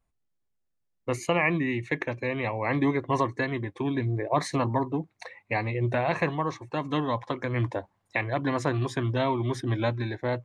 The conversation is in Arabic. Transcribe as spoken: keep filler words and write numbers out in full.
بس انا عندي فكره تاني او عندي وجهه نظر تاني بتقول ان ارسنال برضو، يعني انت اخر مره شفتها في دوري الابطال كان امتى؟ يعني قبل مثلا الموسم ده والموسم اللي قبل اللي فات.